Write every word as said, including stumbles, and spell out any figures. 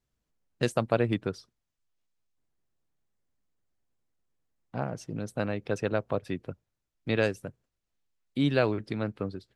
Están parejitos. Ah, sí, no están ahí casi a la parcita. Mira esta. Y la última entonces.